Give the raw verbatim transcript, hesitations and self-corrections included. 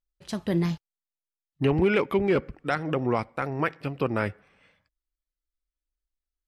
trong tuần này. Nhóm nguyên liệu công nghiệp đang đồng loạt tăng mạnh trong tuần này.